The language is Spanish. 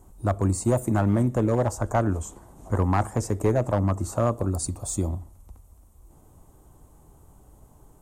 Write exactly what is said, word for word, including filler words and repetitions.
La policía finalmente logra sacarlos, pero Marge se queda traumatizada por la situación.